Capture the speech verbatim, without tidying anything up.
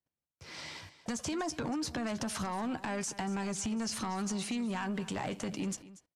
Das Thema ist bei uns bei Welt der Frauen als ein Magazin, das Frauen seit vielen Jahren begleitet, ins